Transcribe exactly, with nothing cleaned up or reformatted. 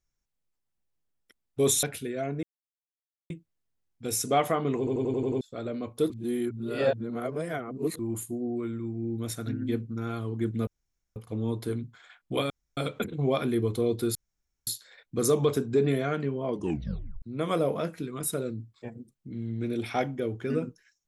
بص أكل يعني، بس بعرف أعمل غلط. فلما بتطلب يا قبل ما أبيع بص وفول ومثلا مم. جبنة وجبنة طماطم و- وأقلي بطاطس، بظبط الدنيا يعني وأقعد. إنما لو أكل مثلا يعني من الحاجة وكده،